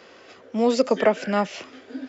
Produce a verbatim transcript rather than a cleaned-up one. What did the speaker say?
музыка про фнаф